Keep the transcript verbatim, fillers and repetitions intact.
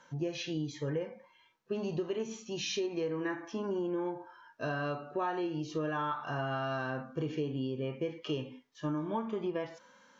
dieci isole, quindi dovresti scegliere un attimino eh, quale isola eh, preferire, perché sono molto diverse